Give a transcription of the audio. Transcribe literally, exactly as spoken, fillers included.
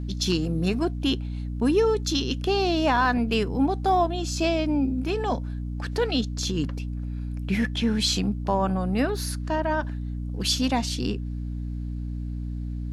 一めぐって武勇地行けやんでうもとみせんでのことについて琉球新報のニュースからお知らし